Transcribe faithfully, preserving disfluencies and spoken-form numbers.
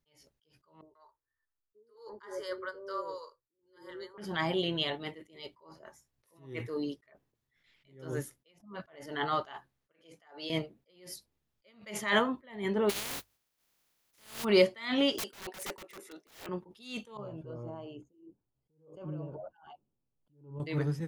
eso, que es como tú, así de pronto no es el mismo personaje linealmente, tiene cosas como sí. que te ubican. Entonces, eso me parece una nota, porque está bien. Ellos empezaron planeándolo bien. Murió Stanley y como que se cochuflutaron un poquito, entonces ahí sí se preocupó. Yo no me acuerdo si